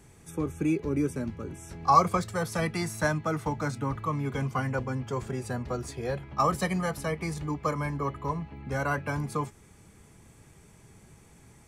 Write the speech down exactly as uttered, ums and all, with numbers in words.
for free audio samples. Our first website is sample focus dot com. You can find a bunch of free samples here. Our second website is looperman dot com. There are tons of